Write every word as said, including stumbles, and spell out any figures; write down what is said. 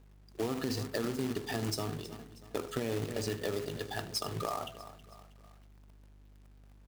Work as if everything depends on me, but pray as if everything depends on God.